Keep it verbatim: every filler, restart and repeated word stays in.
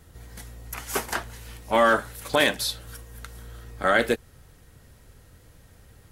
are clamps. All right.